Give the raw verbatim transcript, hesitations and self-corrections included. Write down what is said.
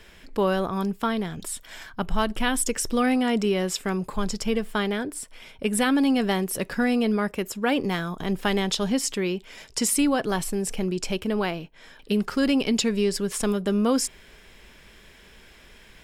Boyle on Finance, a podcast exploring ideas from quantitative finance, examining events occurring in markets right now and financial history to see what lessons can be taken away, including interviews with some of the most